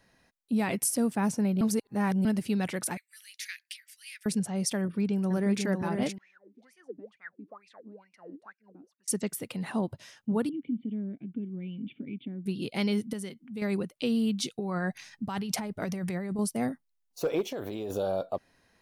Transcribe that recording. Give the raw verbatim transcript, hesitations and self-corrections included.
Yeah, it's so fascinating that one of the few metrics I really track carefully ever since I started reading the literature reading the about literature. it. Just as a benchmark, before we start moving into talking about specifics that can help, what do you consider a good range for H R V? And is, does it vary with age or body type? Are there variables there? So H R V is a, a